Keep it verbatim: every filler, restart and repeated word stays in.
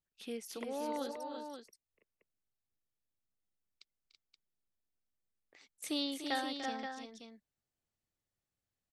Jesús. Jesús. Sí, sí, cada, sí, quien. cada quien.